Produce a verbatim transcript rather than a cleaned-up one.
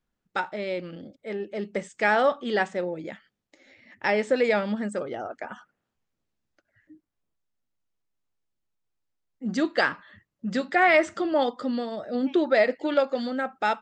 pa- em, el, el pescado y la cebolla. A eso le llamamos encebollado acá. Yuca. Yuca es como, como un tubérculo, como una papa